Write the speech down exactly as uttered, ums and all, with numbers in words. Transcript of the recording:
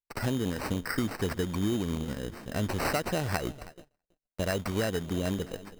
tenderness increased as they grew in years, and to such a height that I dreaded the end of it.